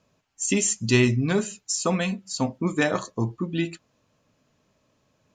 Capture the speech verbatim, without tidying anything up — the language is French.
Six des neuf sommets sont ouverts au public.